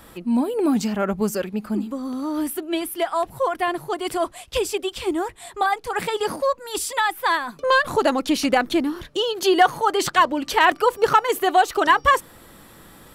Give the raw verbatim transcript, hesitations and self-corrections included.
ما این ماجرا رو بزرگ میکنیم. باز مثل آب خوردن خودتو کشیدی کنار. من تو رو خیلی خوب میشناسم. من خودمو کشیدم کنار. این جیلا خودش قبول کرد، گفت میخوام ازدواج کنم، پس